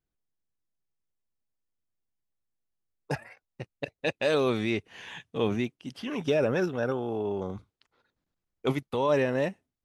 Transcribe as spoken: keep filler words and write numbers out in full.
Eu ouvi, ouvi que time que era mesmo? Era o, o Vitória, né?